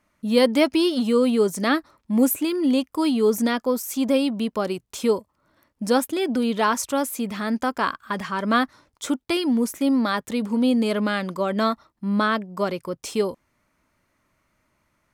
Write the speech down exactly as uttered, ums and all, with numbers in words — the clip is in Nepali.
यद्यपि यो योजना मुस्लिम लिगको योजनाको सिधै विपरीत थियो, जसले दुई राष्ट्र सिद्धान्तका आधारमा छुट्टै मुस्लिम मातृभूमि निर्माण गर्न माग गरेको थियो।